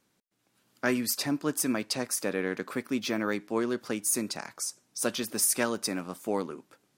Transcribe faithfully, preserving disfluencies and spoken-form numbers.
I use templates in my text editor to quickly generate boilerplate syntax, such as the skeleton of a for loop.